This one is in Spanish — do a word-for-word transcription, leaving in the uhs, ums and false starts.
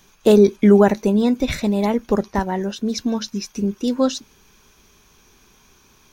El lugarteniente general portaba los mismos distintivos